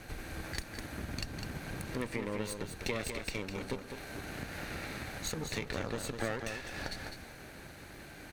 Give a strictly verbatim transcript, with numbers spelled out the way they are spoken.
And if you notice, the gasket came with it. So we'll take all this apart.